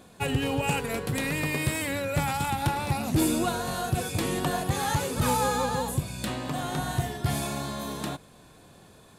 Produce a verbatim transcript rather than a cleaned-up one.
You are the pillar. You are the pillar that holds my life.